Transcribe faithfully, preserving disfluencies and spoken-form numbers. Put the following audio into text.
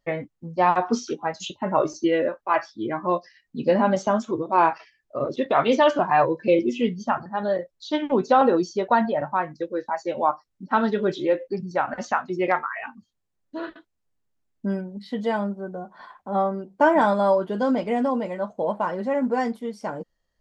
人人家不喜欢就是探讨一些话题，然后你跟他们相处的话，呃，就表面相处还 OK，就是你想跟他们深入交流一些观点的话，你就会发现哇，他们就会直接跟你讲，那想这些干嘛呀？嗯，是这样子的。嗯，当然了，我觉得每个人都有每个人的活法，有些人不愿意去想